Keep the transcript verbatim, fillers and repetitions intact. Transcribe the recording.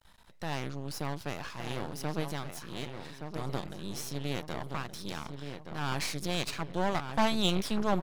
代入消费，还有消费降级等等的一系列的话题啊。那时间也差不多了，欢迎听众